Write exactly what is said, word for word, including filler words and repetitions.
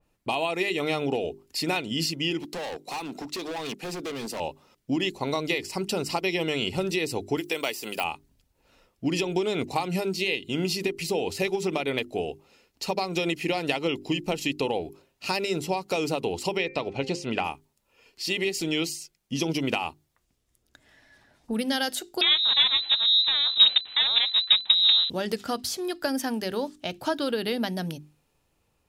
마와르의 영향으로 지난 이십이일부터 괌 국제공항이 폐쇄되면서 우리 관광객 삼천사백여 명이 현지에서 고립된 바 있습니다. 우리 정부는 괌 현지에 임시대피소 세 곳을 마련했고 처방전이 필요한 약을 구입할 수 있도록 한인 소아과 의사도 섭외했다고 밝혔습니다. 씨비에스 뉴스 이정주입니다. 우리나라 축구 월드컵 십육 강 상대로 에콰도르를 만납니다.